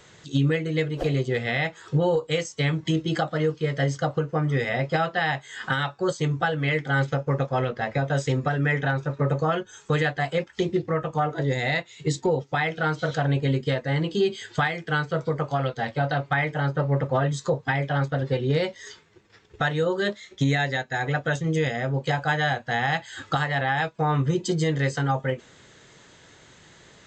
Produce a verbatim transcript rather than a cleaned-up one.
Email delivery के लिए जो है वो एस एम टी पी का प्रयोग किया था, जिसका फुल फॉर्म जो है क्या होता है, आपको सिंपल मेल ट्रांसफर प्रोटोकॉल होता है। क्या होता है, सिंपल मेल ट्रांसफर प्रोटोकॉल हो जाता है। एफ टी पी प्रोटोकॉल का जो है इसको फाइल ट्रांसफर करने के लिए किया जाता है, यानी कि फाइल ट्रांसफर प्रोटोकॉल होता है। क्या होता है, फाइल ट्रांसफर प्रोटोकॉल, जिसको फाइल ट्रांसफर के लिए प्रयोग किया जाता है। अगला प्रश्न जो है वो क्या कहा जाता है, कहा जा रहा है फ्रॉम विच जनरेशन ऑपरेटिंग